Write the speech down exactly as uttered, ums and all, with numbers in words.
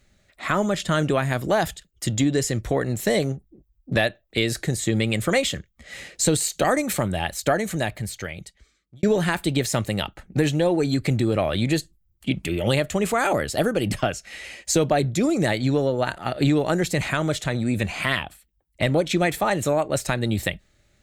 How much time do I have left to do this important thing that is consuming information? So starting from that, starting from that constraint, you will have to give something up. There's no way you can do it all. You just, you do you only have twenty-four hours. Everybody does. So by doing that, you will allow, uh, you will understand how much time you even have. And what you might find is a lot less time than you think.